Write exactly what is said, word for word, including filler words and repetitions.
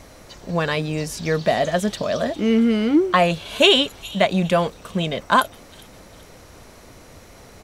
when I use your bed as a toilet. Mm-hmm. I hate that you don't clean it up.